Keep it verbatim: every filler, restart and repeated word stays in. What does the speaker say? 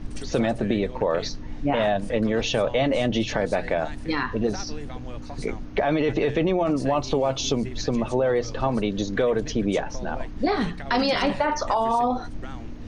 Samantha Bee, of course, yeah. and and your show, and Angie Tribeca. Yeah, it is. I mean, if if anyone wants to watch some some hilarious comedy, just go to T B S now. Yeah, I mean, I, that's all.